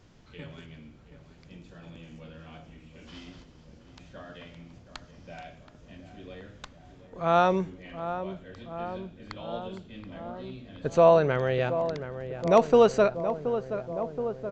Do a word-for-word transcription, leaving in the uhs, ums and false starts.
failing and internally, and whether or not you should be sharding that entry layer? Um, um, is it, um, is it, is it all um, just in memory? And it's, it's all in memory, yeah. It's all in memory, yeah. No philosoph- no philosoph- no philosoph-